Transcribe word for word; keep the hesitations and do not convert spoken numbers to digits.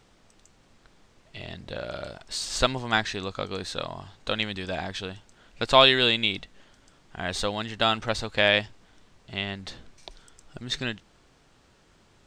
And uh, some of them actually look ugly, so don't even do that actually. That's all you really need. Alright, so once you're done, press OK. And I'm just going to